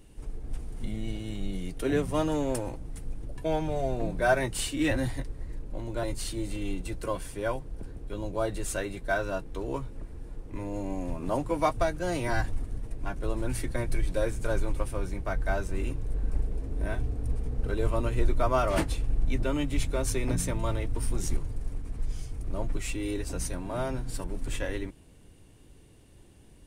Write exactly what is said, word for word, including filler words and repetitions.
E tô levando como garantia, né? Como garantia de, de troféu. Eu não gosto de sair de casa à toa. No, não que eu vá pra ganhar, mas pelo menos ficar entre os dez e trazer um troféuzinho pra casa aí, né? Tô levando o Rei do Camarote e dando um descanso aí na semana aí pro fuzil. Não puxei ele essa semana, só vou puxar ele